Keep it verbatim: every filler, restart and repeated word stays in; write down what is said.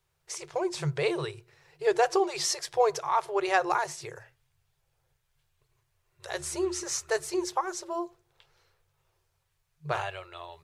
sixty points from Bailey. You know, that's only six points off of what he had last year. That seems that seems possible. But I don't know.